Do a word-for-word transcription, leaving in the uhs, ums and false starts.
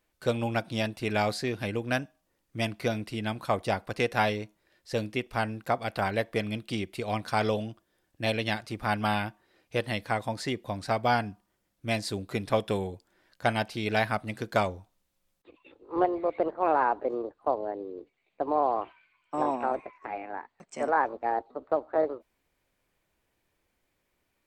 เครื่องนุ่งนักเรียนที่ลาวซื้อให้ลูกนั้นแม่นเครื่องที่นําเข้าจากประเทศไทยซึ่งติดพันกับอัตราแลกเปลี่ยนเงินกีบที่อ่อนค่าลงในระยะที่ผ่านมาเฮ็ดให้ค่าของชีพของชาวบ้านแม่นสูงขึ้นเท่าโตขณะที่รายรับยังคือเก่ามันบ่เป็นของลาวเป็นของเงินสมอนําเข้าจากไทยล่ะตลาดก็ทบๆครึ่ง